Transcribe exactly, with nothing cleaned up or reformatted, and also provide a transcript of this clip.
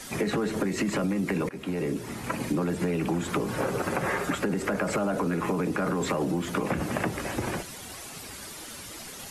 Eso es precisamente lo que quieren. No les dé el gusto. Usted está casada con el joven Carlos Augusto.